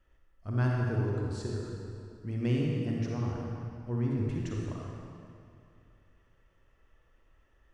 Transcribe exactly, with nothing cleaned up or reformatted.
A matter that we'll consider, remain and dry, or even putrefy.